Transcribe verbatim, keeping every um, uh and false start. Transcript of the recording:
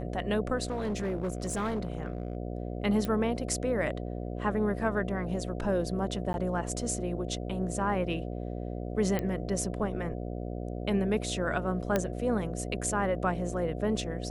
that no personal injury was designed to him, and his romantic spirit, having recovered during his repose much of that elasticity which anxiety, resentment, disappointment, and the mixture of unpleasant feelings excited by his late adventures,